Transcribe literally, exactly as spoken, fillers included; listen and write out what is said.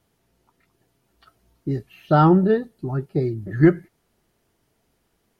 It sounded like a drip.